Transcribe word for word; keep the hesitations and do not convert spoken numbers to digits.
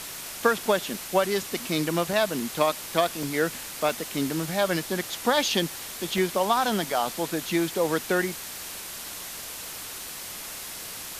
First question, what is the kingdom of heaven? Talk, talking here about the kingdom of heaven. It's an expression that's used a lot in the Gospels. It's used over thirty